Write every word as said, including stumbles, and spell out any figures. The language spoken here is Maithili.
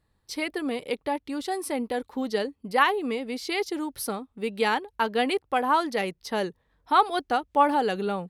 क्षेत्रमे एकटा ट्यूशन सेंटर खूजल जाहिमे विशेष रूपसँ विज्ञान आ गणित पढ़ाओल जाइत छल, हम ओतय पढ़य लगलहुँ।